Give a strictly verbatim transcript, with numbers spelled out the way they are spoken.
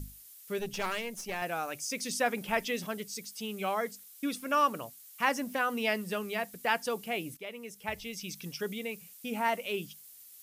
for the Giants. He had uh, like six or seven catches, one hundred sixteen yards. He was phenomenal. Hasn't found the end zone yet, but that's okay. He's getting his catches. He's contributing. He had a